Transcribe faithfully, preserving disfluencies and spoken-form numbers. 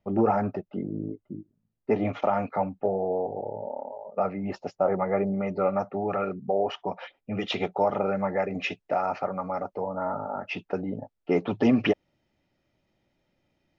o durante ti, ti- ti rinfranca un po' la vista, stare magari in mezzo alla natura, al bosco, invece che correre magari in città, fare una maratona cittadina, che è tutta in piedi.